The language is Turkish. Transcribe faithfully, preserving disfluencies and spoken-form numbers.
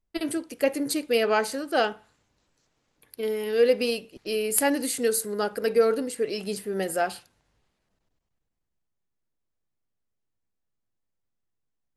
benim çok dikkatimi çekmeye başladı da e, öyle bir e, sen de düşünüyorsun bunun hakkında gördün mü hiç böyle ilginç bir mezar?